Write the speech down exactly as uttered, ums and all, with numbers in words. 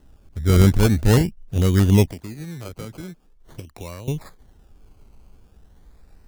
A very important point, and a reasonable conclusion, I think, is quals.